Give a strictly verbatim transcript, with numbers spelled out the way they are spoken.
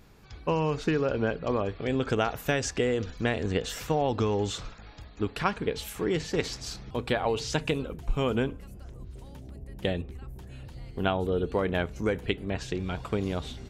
Oh, see you later, mate. Bye-bye. I mean, look at that. First game, Mertens gets four goals. Lukaku gets three assists. Okay, our second opponent. Again, Ronaldo, De Bruyne, Red pick Messi, Marquinhos.